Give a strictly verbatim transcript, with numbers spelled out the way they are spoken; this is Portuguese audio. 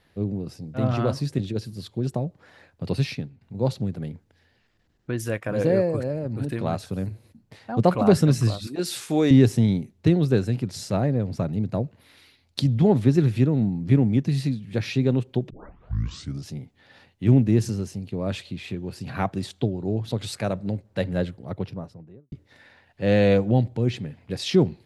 Eu, assim, tem dia que eu Aham. assisto, tem dia que eu assisto outras coisas e tal. Mas tô assistindo. Gosto muito também. Pois é, Mas cara, eu curto, é, é muito gostei muito. clássico, né? É Eu um tava clássico, conversando é um esses clássico. dias, foi assim, tem uns desenhos que eles saem, né? Uns anime e tal, que de uma vez eles viram, viram um mito e se- já chega no topo conhecido, assim. E um desses, assim, que eu acho que chegou assim rápido, estourou, só que os caras não terminaram de- a continuação dele. É One Punch Man. Já assistiu?